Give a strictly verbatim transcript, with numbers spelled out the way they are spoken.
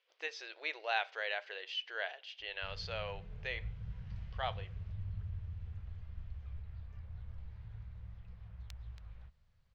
this is, we left right after they stretched, you know, so they probably...